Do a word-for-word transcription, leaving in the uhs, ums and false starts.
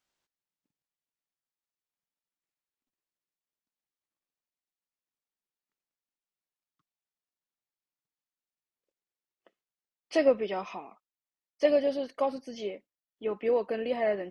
这个比较好，这个就是告诉自己有比我更厉害的人